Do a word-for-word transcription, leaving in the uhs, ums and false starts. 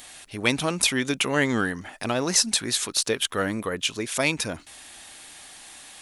He went on through the drawing-room, and I listened to his footsteps growing gradually fainter.